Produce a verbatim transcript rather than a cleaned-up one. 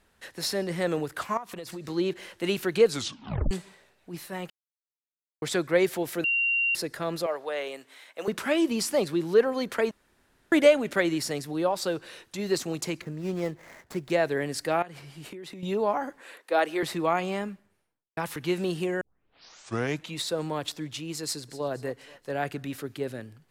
the sin to him, and with confidence we believe that he forgives us. We thank him. We're so grateful for the grace that comes our way, and, and we pray these things. We literally pray every day. We pray these things, but we also do this when we take communion together, and it's God, here's who you are. God, here's who I am. God, forgive me here. Thank you so much through Jesus' blood that, that I could be forgiven.